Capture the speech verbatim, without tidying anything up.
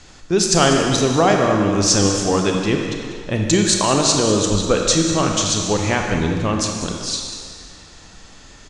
This time it was the right arm of the semaphore that dipped, and Duke's honest nose was but too conscious of what happened in consequence.